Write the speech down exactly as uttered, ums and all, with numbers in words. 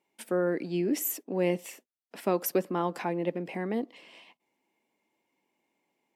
for use with folks with mild cognitive impairment.